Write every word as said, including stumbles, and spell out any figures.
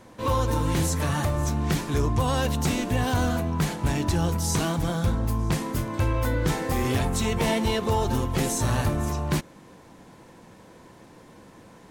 Буду искать, любовь тебя найдет сама. Я тебя не буду писать.